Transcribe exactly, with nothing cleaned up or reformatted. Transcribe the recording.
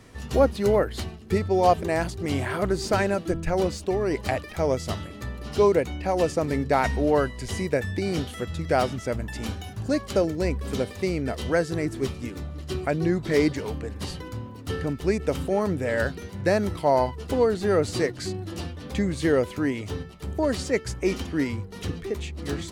What's yours? People often ask me how to sign up to tell a story at Tell Us Something. Go to tell us something dot org to see the themes for two thousand seventeen. Click the link for the theme that resonates with you. A new page opens. Complete the form there, then call four oh six, two oh three, four six eight three to pitch your story.